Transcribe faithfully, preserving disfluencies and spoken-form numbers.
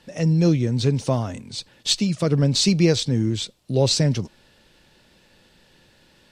and millions in fines. Steve Futterman, C B S News, Los Angeles.